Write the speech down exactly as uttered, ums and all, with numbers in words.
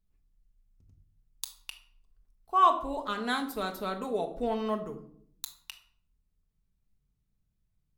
Kɔɔpo anan toatoado wɔ pon no do.